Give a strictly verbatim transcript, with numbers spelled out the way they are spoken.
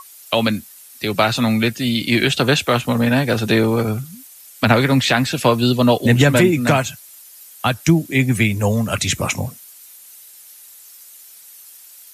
Jo, men det er jo bare sådan nogle lidt i, i øst- og vest-spørgsmål, mener jeg ikke? Altså, det er jo... Øh, man har jo ikke nogen chance for at vide, hvornår... Jamen, jeg ved godt, at du ikke ved nogen af de spørgsmål.